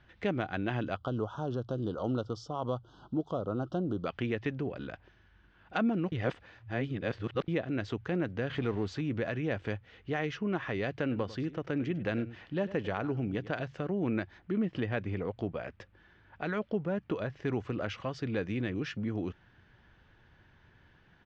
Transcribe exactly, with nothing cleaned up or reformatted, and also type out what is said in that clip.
كما أنها الأقل حاجة للعملة الصعبة مقارنة ببقية الدول. أما النقطة هي أن سكان الداخل الروسي بأريافه يعيشون حياة بسيطة جدا لا تجعلهم يتأثرون بمثل هذه العقوبات. العقوبات تؤثر في الأشخاص الذين يشبه